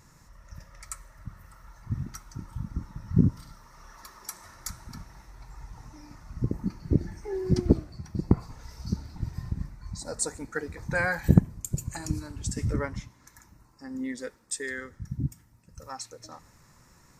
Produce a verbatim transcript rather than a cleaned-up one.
So that's looking pretty good there. And then just take the wrench and use it to get the last bits off.